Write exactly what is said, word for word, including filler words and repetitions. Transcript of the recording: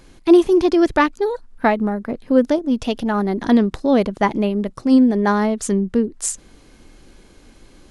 "Anything to do with Bracknell?" cried Margaret, who had lately taken on an unemployed of that name to clean the knives and boots.